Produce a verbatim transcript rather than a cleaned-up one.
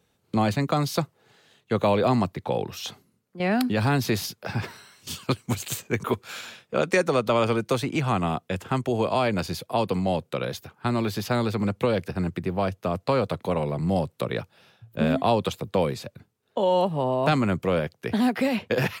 naisen kanssa, joka oli ammattikoulussa. Yeah. Ja hän siis, tietyllä tavalla se oli tosi ihanaa, että hän puhui aina siis auton moottoreista. Hän oli siis, hän oli semmoinen projekti, että hänen piti vaihtaa Toyota Corollan moottoria mm. ä, autosta toiseen. Oho. Tämmöinen projekti. Okei. Okay.